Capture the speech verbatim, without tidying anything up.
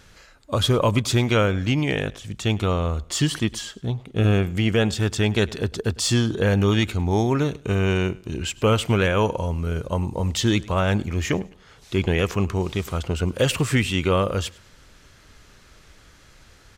Og, så, og vi tænker lineært, vi tænker tidsligt. Ikke? Vi er vant til at tænke, at, at, at tid er noget, vi kan måle. Spørgsmålet er jo, om, om, om tid ikke bare er en illusion. Det er ikke noget, jeg har fundet på. Det er faktisk noget, som astrofysikere